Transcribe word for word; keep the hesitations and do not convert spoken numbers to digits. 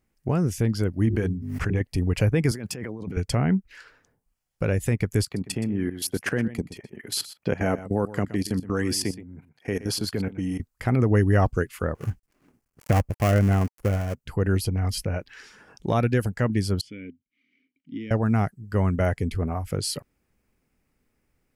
One of the things that we've been predicting, which I think is going to take a little bit of time, but I think if this continues, the trend continues to have more companies embracing, hey, this is going to be kind of the way we operate forever. Shopify announced that, Twitter's announced that. A lot of different companies have said, yeah, we're not going back into an office.